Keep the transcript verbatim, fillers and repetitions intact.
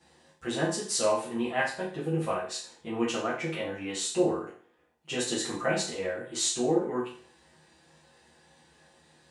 presents itself in the aspect of a device in which electric energy is stored, just as compressed air is stored or